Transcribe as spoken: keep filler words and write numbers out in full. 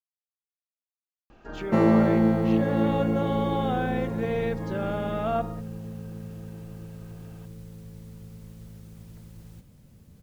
Joy shall I lift up.